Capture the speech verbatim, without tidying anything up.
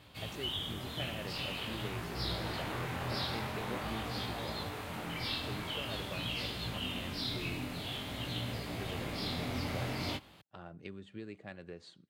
I'd say we kind of had a, a few ways of going about it. One thing that weren't used before, so we still had a bunch that were coming in through the relationships, but um, it was really kind of this